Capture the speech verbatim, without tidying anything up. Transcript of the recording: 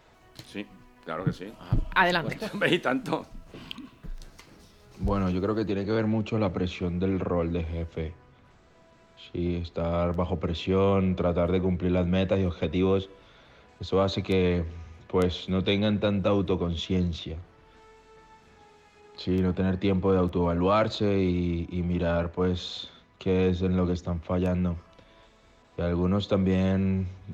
Sí, claro que sí. Adelante. Y tanto. Bueno, yo creo que tiene que ver mucho la presión del rol de jefe. Sí, estar bajo presión, tratar de cumplir las metas y objetivos, eso hace que pues no tengan tanta autoconciencia. Sí, no tener tiempo de autoevaluarse y, y mirar pues qué es en lo que están fallando. Y algunos también